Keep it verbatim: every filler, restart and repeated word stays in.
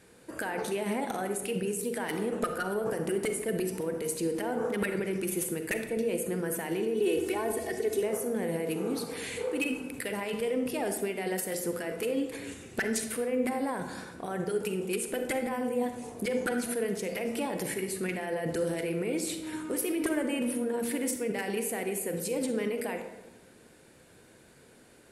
काट लिया है और इसके बीज निकालने हैं। पका हुआ कद्दू तो इसका बीज बहुत टेस्टी होता है और अपने बड़े बड़े पीसेस में कट कर लिया। इसमें मसाले ले लिए, एक प्याज, अदरक, लहसुन और हरी मिर्च। फिर एक कढ़ाई गरम किया, उसमें डाला सरसों का तेल, पंचफोरन डाला और दो तीन तेज पत्ता डाल दिया। जब पंचफोरन चटक गया तो फिर इसमें डाला दो हरी मिर्च, उसे भी थोड़ा देर भूना। फिर इसमें डाली सारी सब्जियाँ जो मैंने काट